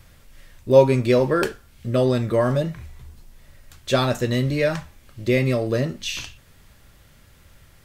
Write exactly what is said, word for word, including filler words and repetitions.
Logan Gilbert, Nolan Gorman, Jonathan India, Daniel Lynch,